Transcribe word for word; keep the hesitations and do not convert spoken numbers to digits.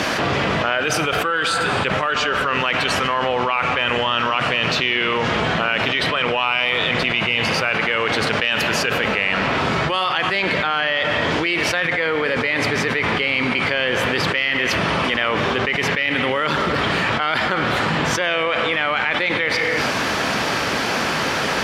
Uh, this is the first departure from like just the normal Rock Band one, Rock Band two. Uh, could you explain why M T V Games decided to go with just a band-specific game? Well, I think uh, we decided to go with a band-specific game because this band is, you know, the biggest band in the world. um, so, you know, I think there's